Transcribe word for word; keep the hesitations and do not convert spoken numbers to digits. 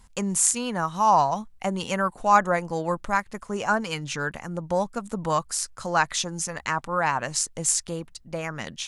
Encina Hall and the inner quadrangle were practically uninjured, and the bulk of the books, collections, and apparatus escaped damage.